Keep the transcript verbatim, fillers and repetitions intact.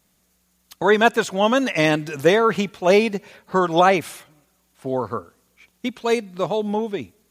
Or he met this woman, and there he played her life for her. He played the whole movie.